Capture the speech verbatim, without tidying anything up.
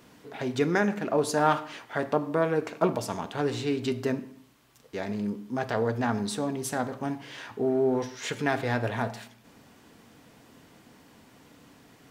حيجمع لك الأوساخ وحيطبع لك البصمات، وهذا شيء جدا يعني ما تعودناه من سوني سابقا وشفناه في هذا الهاتف.